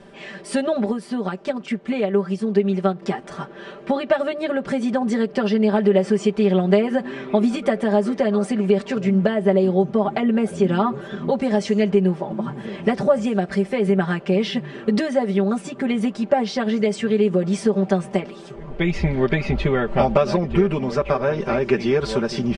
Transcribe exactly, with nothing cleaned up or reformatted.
Ce nombre sera quintuplé à l'horizon deux mille vingt-quatre. Pour y parvenir, le président directeur général de la société irlandaise, en visite à Tarazout, a annoncé l'ouverture d'une base à l'aéroport El Messira, opérationnelle dès novembre. La troisième après Fès et Marrakech, deux avions ainsi que les équipages chargés d'assurer les vols y seront installés. En basant deux de nos appareils à Agadir, cela signifie